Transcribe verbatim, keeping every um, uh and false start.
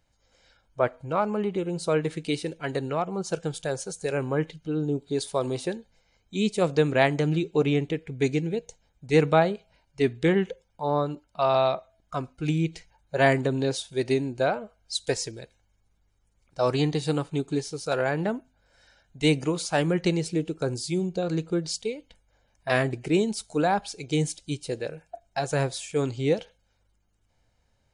But normally during solidification, under normal circumstances, there are multiple nucleus formation, each of them randomly oriented to begin with. Thereby, they build on a complete randomness within the specimen. The orientation of nucleuses are random. They grow simultaneously to consume the liquid state, and grains collapse against each other, as I have shown here.